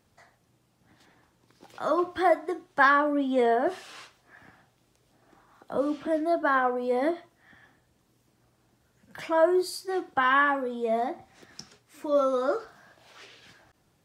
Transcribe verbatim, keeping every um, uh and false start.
Open the barrier. Open the barrier. Close the barrier full.